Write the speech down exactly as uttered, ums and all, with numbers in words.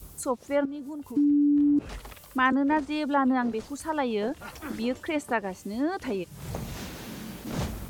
सफ्टवेयारनि गुनखौ, मानोना जेब्लानो आं बेखौ सालायो, बियो क्रेश जागासिनो थायो।